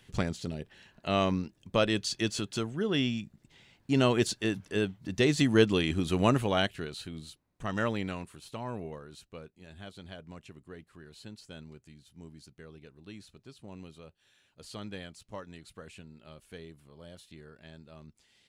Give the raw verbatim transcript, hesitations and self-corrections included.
plans tonight. Um, but it's it's it's a really, you know, it's it, it, Daisy Ridley, who's a wonderful actress, who's primarily known for Star Wars, but you know, hasn't had much of a great career since then with these movies that barely get released. But this one was a, a Sundance, pardon the expression, uh, fave last year, and um,